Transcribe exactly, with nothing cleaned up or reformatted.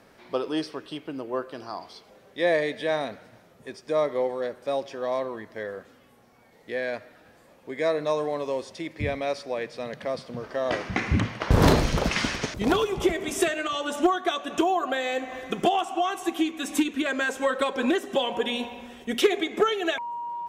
but at least we're keeping the work in-house. Yeah, hey John, it's Doug over at Felcher Auto Repair. Yeah, we got another one of those T P M S lights on a customer car. You know you can't be sending all this work out the door, man. The boss wants to keep this T P M S work up in this bumpity. You can't be bringing that